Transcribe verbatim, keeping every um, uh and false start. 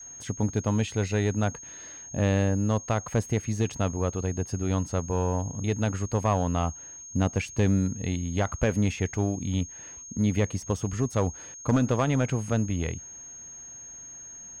trzy punkty, to myślę, że jednak no ta kwestia fizyczna była tutaj decydująca, bo jednak rzutowało na, na też tym, jak pewnie się czuł i, i w jaki sposób rzucał. Komentowanie meczów w N B A.